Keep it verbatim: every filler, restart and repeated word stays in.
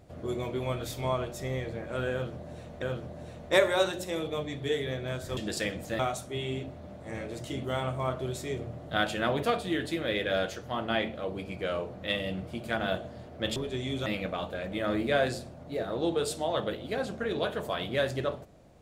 We're gonna be one of the smaller teams, and other, other, every other team is gonna be bigger than us. So the same thing. High speed, and just keep grinding hard through the season. Gotcha. Now we talked to your teammate uh, Tre'Quan Knight a week ago, and he kind of mentioned we just use thing about that. You know, you guys, yeah, a little bit smaller, but you guys are pretty electrifying. You guys get up